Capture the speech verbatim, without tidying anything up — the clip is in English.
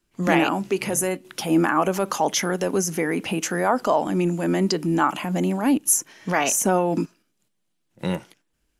Right. You know, because it came out of a culture that was very patriarchal. I mean, women did not have any rights. Right. So, mm.